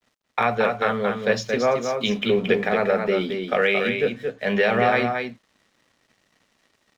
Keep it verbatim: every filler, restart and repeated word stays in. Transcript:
Other annual festivals include the Canada Day Parade and the Ride